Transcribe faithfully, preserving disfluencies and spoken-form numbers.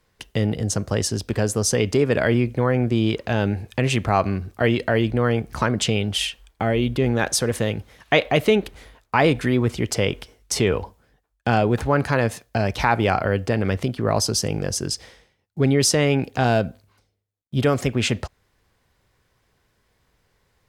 in, in some places, because they'll say, David, are you ignoring the um, energy problem? Are you, are you ignoring climate change? Are you doing that sort of thing? I, I think I agree with your take too, uh, with one kind of uh, caveat or addendum. I think you were also saying this is when you're saying uh, you don't think we should